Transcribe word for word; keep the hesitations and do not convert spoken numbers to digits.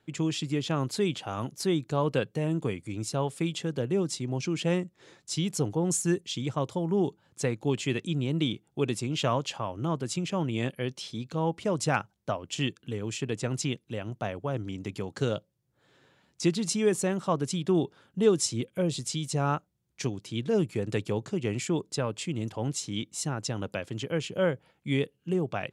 推出世界上最长最高的单轨云霄飞车的六旗魔术山，其总公司十一号透露，在过去的一年里，为了减少吵闹的青少年而提高票价，导致流失了将近两百万名的游客。截至七月三号的季度，六旗二十七家主题乐园的游客人数较去年同期下降了 百分之二十二， 约六百